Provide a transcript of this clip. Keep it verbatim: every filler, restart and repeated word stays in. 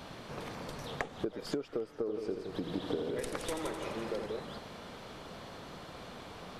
Это все, что осталось от этой гитары.